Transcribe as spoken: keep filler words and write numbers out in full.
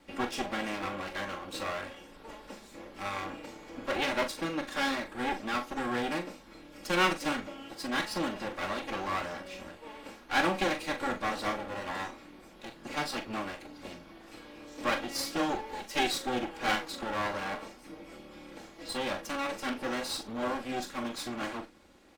butchered my name. I'm like, I know, I'm sorry. Um, but yeah, that's been the kayak group. Now for the rating, ten out of ten. It's an excellent dip. I like it a lot, actually. I don't get a kick or a buzz out of it at all. It, it has like no nicotine. But it's still, it tastes good, it packs good, all that. So yeah, ten out of ten for this. More reviews coming soon, I hope.